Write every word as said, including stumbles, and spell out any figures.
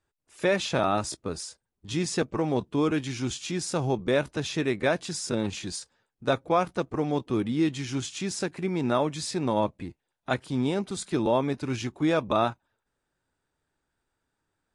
Fecha aspas, disse a promotora de justiça Roberta Xeregati Sanches, da quarta Promotoria de Justiça Criminal de Sinop, a quinhentos quilômetros de Cuiabá.